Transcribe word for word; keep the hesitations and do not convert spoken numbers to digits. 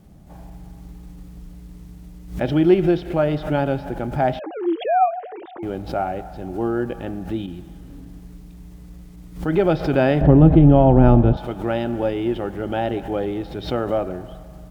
As we leave this place, grant us the compassion you insights in word and deed. Forgive us today for looking all around us for grand ways or dramatic ways to serve others.